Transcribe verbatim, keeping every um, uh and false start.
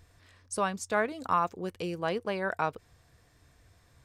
So I'm starting off with a light layer of